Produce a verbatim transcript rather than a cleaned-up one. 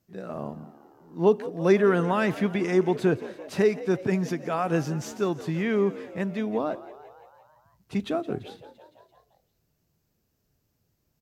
um, look later in life, you'll be able to take the things that God has instilled to you and do what? Teach others.